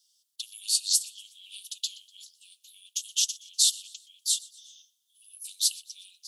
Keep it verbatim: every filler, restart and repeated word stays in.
devices that you might have to do with, like uh, trench treats, split treats, uh, things like that.